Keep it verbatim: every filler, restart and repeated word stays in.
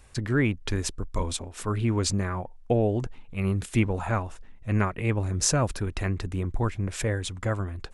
agreed to this proposal, for he was now old and in feeble health, and not able himself to attend to the important affairs of government.